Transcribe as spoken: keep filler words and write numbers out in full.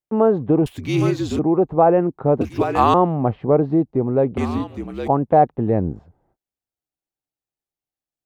منٛز درستگی ہٕنٛز ضروٗرت والٮ۪ن خٲطرٕ چھُ عام مشورٕ زِ تِم لٲگِن کانٹیکٹ لینز۔